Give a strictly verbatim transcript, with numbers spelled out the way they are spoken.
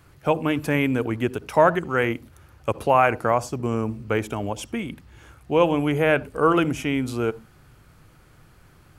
help maintain that we get the target rate applied across the boom based on what speed. Well, when we had early machines that